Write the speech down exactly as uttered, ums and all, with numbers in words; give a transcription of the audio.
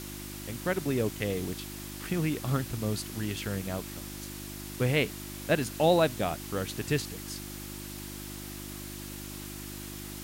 incredibly okay, which really aren't the most reassuring outcomes. But hey, that is all I've got for our statistics.